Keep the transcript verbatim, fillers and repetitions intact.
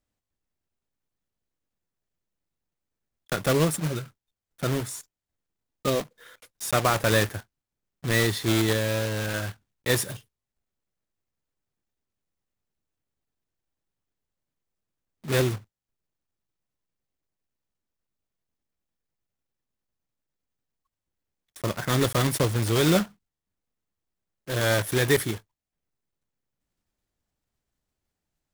طب هو اسمه ده فانوس. اه. سبعة تلاتة. ماشي. آه، اسأل. يلا. ف- احنا قلنا فرنسا وفنزويلا. آه، فيلادلفيا.